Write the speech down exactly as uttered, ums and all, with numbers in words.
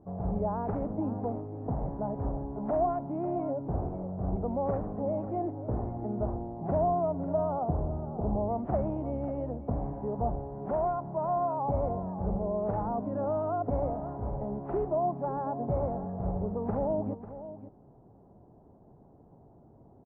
See, I get deeper. It's like the more I give, the more it's taken, and the more I'm loved, the more I'm hated. Still, the more I fall, yeah, the more I'll get up, yeah, and keep on driving, yeah, till the road gets